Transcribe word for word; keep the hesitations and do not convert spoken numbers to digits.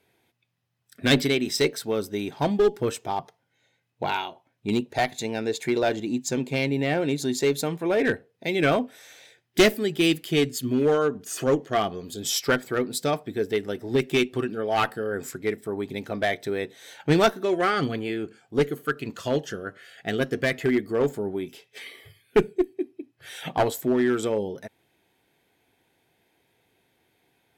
nineteen eighty-six was the Humble Push Pop. Wow. Unique packaging on this treat allowed you to eat some candy now and easily save some for later. And, you know, definitely gave kids more throat problems and strep throat and stuff because they'd, like, lick it, put it in their locker, and forget it for a week and then come back to it. I mean, what could go wrong when you lick a freaking culture and let the bacteria grow for a week? I was four years old.